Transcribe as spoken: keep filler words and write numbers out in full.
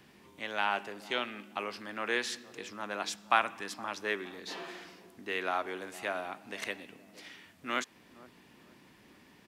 en la atención a los menores, que es una de las partes más débiles de la violencia de género. No es